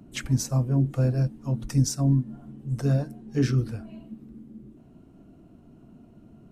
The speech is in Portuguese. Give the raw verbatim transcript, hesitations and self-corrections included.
dispensável para a obtenção da ajuda.